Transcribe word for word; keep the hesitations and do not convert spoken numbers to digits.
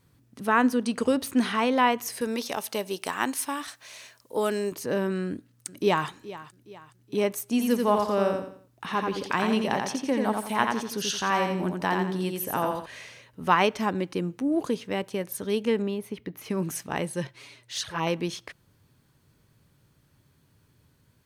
waren so die gröbsten Highlights für mich auf der Veganfach. Und ähm, ja, jetzt diese, diese Woche, Woche habe ich einige Artikel noch fertig zu schreiben und dann geht es auch weiter mit dem Buch. Ich werde jetzt regelmäßig, beziehungsweise schreibe ich